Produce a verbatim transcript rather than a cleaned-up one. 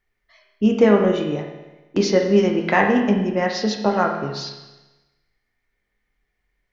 i teologia, i serví de vicari en diverses parròquies.